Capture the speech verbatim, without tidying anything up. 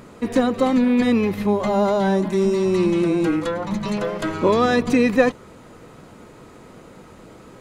تطمن فؤادي وتذكر